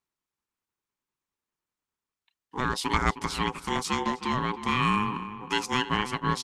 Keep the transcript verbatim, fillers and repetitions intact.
Bueno, son adaptaciones que están haciendo últimamente Disney, por ejemplo,